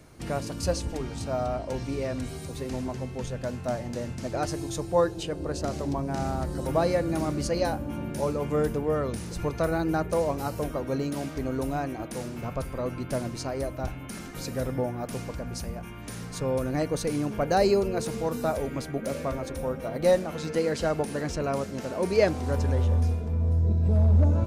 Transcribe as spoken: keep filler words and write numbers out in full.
Ka-successful sa O B M o sa imong mga compose sa kanta, and then nag-asa kong support syempre sa atong mga kababayan nga mga Bisaya all over the world. Suportahan nato ang atong kaugalingong pinulungan, atong dapat proud kita nga Bisaya ta sa garbo ang atong pagka-Bisaya. So nangay ko sa inyong padayon nga suporta o mas bugat pa nga suporta. Again, ako si J R Shabok, daghang salamat niyo. O B M, congratulations.